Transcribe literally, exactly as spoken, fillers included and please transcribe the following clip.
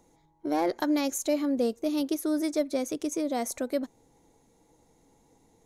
well well, अब next day हम देखते हैं कि सूजी जब जैसे किसी रेस्टोरेंट के